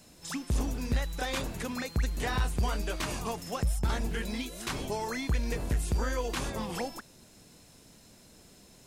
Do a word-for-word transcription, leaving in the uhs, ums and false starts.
Tootin' that thing can make the guys wonder of what's underneath, or even if it's real. I'm hoping